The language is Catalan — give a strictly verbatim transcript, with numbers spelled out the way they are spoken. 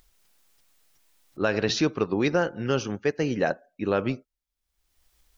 L'agressió produïda no és un fet aïllat i la víctima